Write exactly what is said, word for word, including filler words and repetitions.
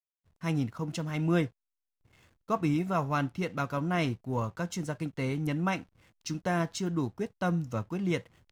hai nghìn không trăm hai mươi. Góp ý và hoàn thiện báo cáo này của các chuyên gia kinh tế nhấn mạnh chúng ta chưa đủ quyết tâm và quyết liệt